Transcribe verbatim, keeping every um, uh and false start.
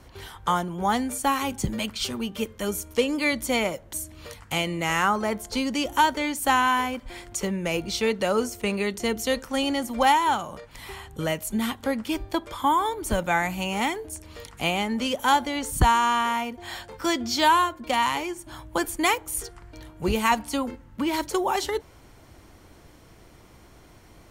on one side to make sure we get those fingertips. And now let's do the other side to make sure those fingertips are clean as well. Let's not forget the palms of our hands and the other side. Good job, guys. What's next? We have to we have to wash our